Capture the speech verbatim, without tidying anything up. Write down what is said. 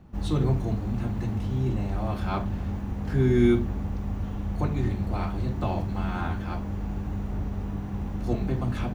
ส่วนของผมผมทำเต็มที่แล้วอะครับคือคนอื่นกว่าเขาจะตอบมาครับผมไปบังคับ